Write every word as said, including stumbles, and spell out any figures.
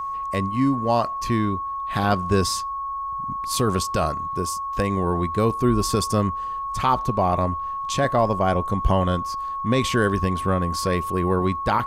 and you want to have this service done, this thing where we go through the system top to bottom, check all the vital components, make sure everything's running safely, where we document